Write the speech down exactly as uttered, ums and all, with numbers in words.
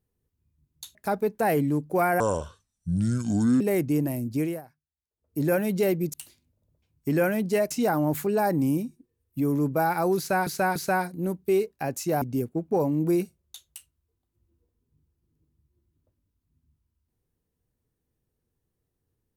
kápítà ìlú Kwara ní orílẹ̀-èdè Nàìjíríà. Ìlọrin jẹ́ ibi Ìlọrin jẹ́ tí àwọn Fúlàní, Yorùbá, Haúsá, Hausa, Nupe àti àwọn èdè púpọ̀ ń gbé.